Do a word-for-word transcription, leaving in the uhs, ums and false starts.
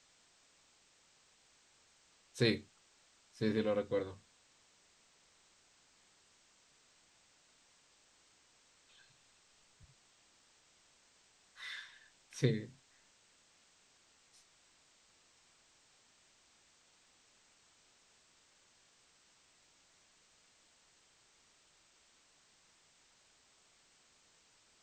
Sí, sí, sí lo recuerdo. Sí,